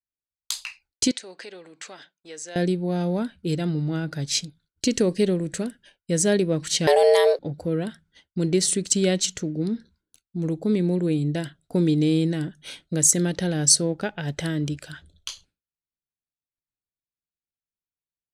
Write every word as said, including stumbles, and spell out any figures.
Titookero Lutwa yazaalibwa wa era mu mwaka ki? Titookero Lutwa yazaalibwa ku kyalo Nam Okora mu disitulikiti ya Kitugumu mu lukumi mu lwenda kkumi n'ena nga Ssematalo asooka atandika.